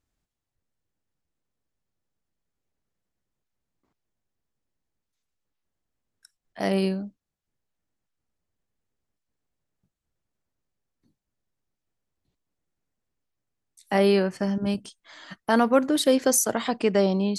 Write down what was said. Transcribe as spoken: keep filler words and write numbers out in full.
ايوه. ايوه فهماكي. انا برضو شايفة الصراحة كده يعني.